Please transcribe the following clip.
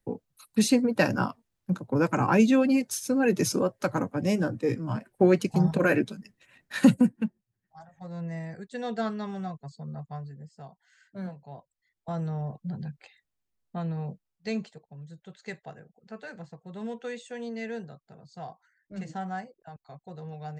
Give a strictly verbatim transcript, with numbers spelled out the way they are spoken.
こう確信みたいな、なんかこう、だから愛情に包まれて育ったからかね、なんて、まあ、好意的に捉えるとね。なるほどね。うちの旦那もなんかそんな感じでさ、うん。なんか、あの、なんだっけ。あの、電気とかもずっとつけっぱだよ。例えばさ、子供と一緒に寝るんだったらさ、消うん。さないなんか子供が寝